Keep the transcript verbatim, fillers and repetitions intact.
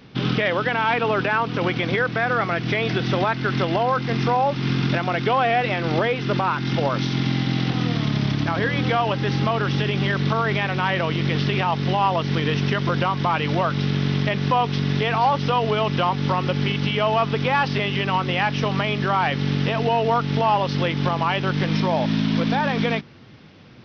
Okay, we're going to idle her down so we can hear better. I'm going to change the selector to lower controls, and I'm going to go ahead and raise the box for us. Now here you go with this motor sitting here purring at an idle. You can see how flawlessly this chipper dump body works. And folks, it also will dump from the P T O of the gas engine on the actual main drive. It will work flawlessly from either control. With that, I'm going to